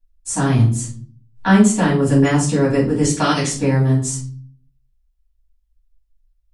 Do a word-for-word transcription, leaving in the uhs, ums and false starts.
Science. Einstein was a master of it with his thought experiments.